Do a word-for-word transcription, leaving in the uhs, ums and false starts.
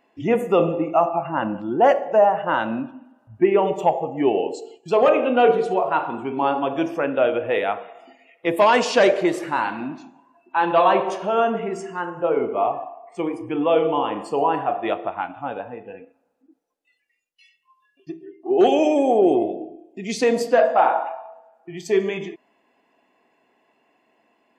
Give them the upper hand. Let their hand be on top of yours. Because I want you to notice what happens with my, my good friend over here. If I shake his hand and I turn his hand over so it's below mine, so I have the upper hand. Hi there, how you doing? Did, oh! Did you see him step back? Did you see him immediately?